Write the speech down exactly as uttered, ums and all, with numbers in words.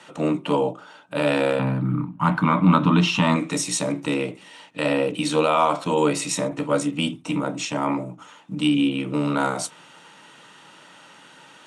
appunto ehm, anche una- un adolescente si sente eh, isolato e si sente quasi vittima, diciamo, di una